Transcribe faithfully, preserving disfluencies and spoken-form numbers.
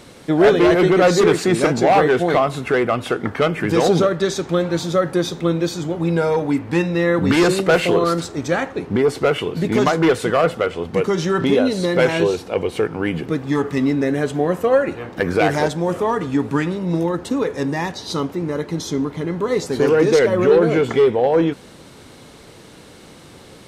It really, That'd be I a think good idea to see some bloggers concentrate on certain countries. This only. is our discipline. This is our discipline. This is what we know. We've been there. We've be a specialist. Farms. Exactly. Be a specialist. Because, you might be a cigar specialist, but because your opinion be a specialist then has, of a certain region. But your opinion then has more authority. Yeah. Exactly. It has more authority. You're bringing more to it, and that's something that a consumer can embrace. They go, right this there, guy really George knows. just gave all you.